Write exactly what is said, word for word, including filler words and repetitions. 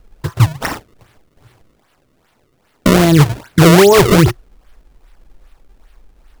And the more